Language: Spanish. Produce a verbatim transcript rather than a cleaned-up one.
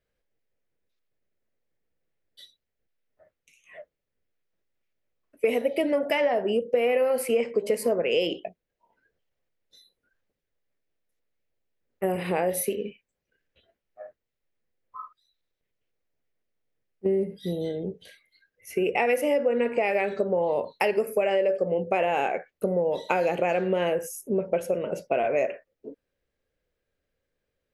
Fíjate que nunca la vi, pero sí escuché sobre ella. Ajá, sí. Ujú. Sí, a veces es bueno que hagan como algo fuera de lo común para como agarrar más, más personas para ver.